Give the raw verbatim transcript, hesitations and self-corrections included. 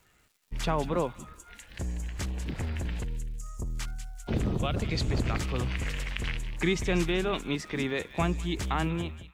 Ciao bro. Guarda che spettacolo. Cristian Velo mi scrive: quanti anni